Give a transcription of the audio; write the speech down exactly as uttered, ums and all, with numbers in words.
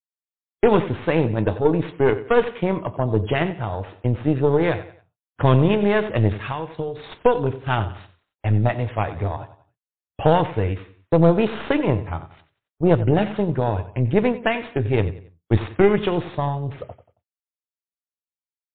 It was the same when the Holy Spirit first came upon the Gentiles in Caesarea. Cornelius and his household spoke with tongues and magnified God. Paul says that when we sing in tongues, we are blessing God and giving thanks to Him with spiritual songs